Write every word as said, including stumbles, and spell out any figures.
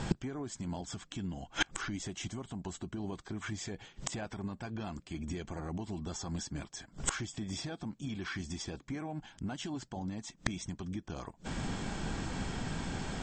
Первый снимался в кино. В шестьдесят четвёртом поступил в открывшийся театр на Таганке, где проработал до самой смерти. В шестидесятом или шестьдесят первом начал исполнять песни под гитару.